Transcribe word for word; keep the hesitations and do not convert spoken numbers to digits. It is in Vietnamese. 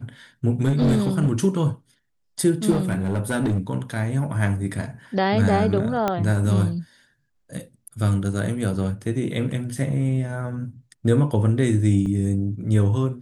một mới, mới khó khăn Ừ, một chút thôi, chưa chưa phải ừ, là lập gia đình con cái họ hàng gì cả. đấy đấy, Mà đúng rồi. dạ rồi. Ừ, Đấy, vâng, được rồi em hiểu rồi. Thế thì em em sẽ um, nếu mà có vấn đề gì nhiều hơn